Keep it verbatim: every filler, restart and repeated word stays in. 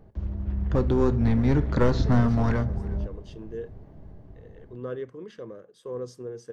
Подводный мир, Красное море. Camın içinde bunlar yapılmış ama sonrasında mesela